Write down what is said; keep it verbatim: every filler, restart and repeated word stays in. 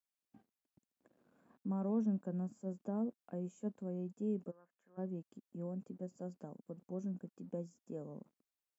мороженка нас создал а еще твоя идея была в человеке и он тебя создал вот боженька тебя сделала